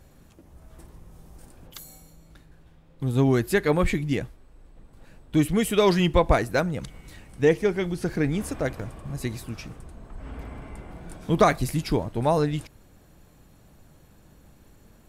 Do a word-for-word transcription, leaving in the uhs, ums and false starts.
Грузовой отсек. А мы вообще где? То есть мы сюда уже не попасть, да, мне? Да я хотел как бы сохраниться так-то, на всякий случай. Ну так, если что, а то мало ли.